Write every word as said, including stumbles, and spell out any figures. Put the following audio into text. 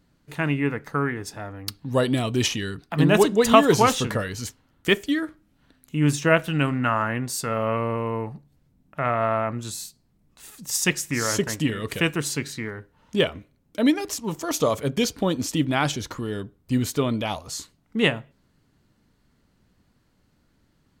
kind of year that Curry is having right now this year. I mean, and that's what, a what tough year is question. This for Curry? Is this fifth year? He was drafted in oh nine, so uh, I'm just sixth year. I sixth think. year, okay, fifth or sixth year. Yeah, I mean that's well, first off, at this point in Steve Nash's career, he was still in Dallas. Yeah.